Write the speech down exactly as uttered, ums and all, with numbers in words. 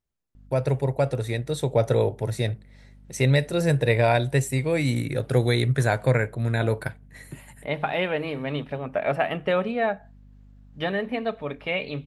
cuatro por cuatrocientos o cuatro por cien. Cien metros se entregaba al testigo y otro güey empezaba a correr como una loca. Epa, eh, vení, vení, pregunta. O sea, en teoría, yo no entiendo por qué